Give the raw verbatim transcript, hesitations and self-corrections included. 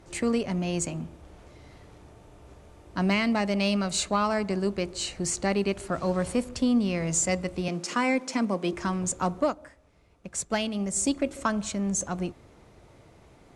Truly amazing. A man by the name of Schwaller de Lubitsch, who studied it for over fifteen years, said that the entire temple becomes a book explaining the secret functions of the